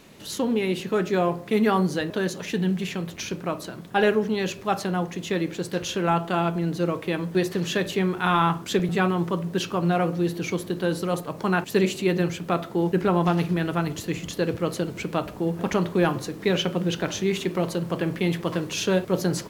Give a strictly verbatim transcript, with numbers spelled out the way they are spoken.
W sumie, jeśli chodzi o pieniądze, to jest o siedemdziesiąt trzy procent, ale również płace nauczycieli przez te trzy lata między rokiem dwudziestym trzecim a przewidzianą podwyżką na rok dwudziesty szósty to jest wzrost o ponad czterdzieści jeden procent w przypadku dyplomowanych i mianowanych, czterdzieści cztery procent w przypadku początkujących. Pierwsza podwyżka trzydzieści procent, potem pięć procent, potem trzy procent.